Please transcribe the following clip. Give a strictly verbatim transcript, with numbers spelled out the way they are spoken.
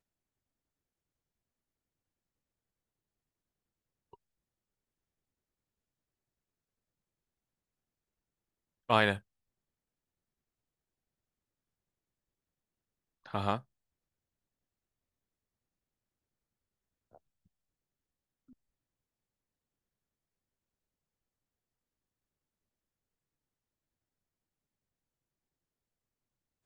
Aynen. Haha.